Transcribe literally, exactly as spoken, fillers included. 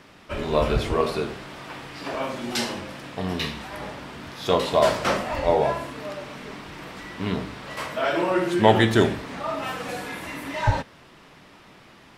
I love this roasted. Mm. So soft. Oh wow. Mm. Smoky too.